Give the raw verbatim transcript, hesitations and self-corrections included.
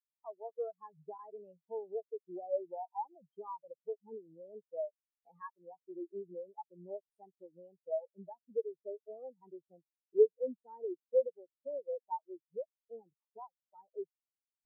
A worker has died in a horrific way while on the job at a Port Honey landfill. It happened yesterday evening at the North Central landfill. Investigators say Aaron Henderson was inside a portable toilet that was hit and crushed by a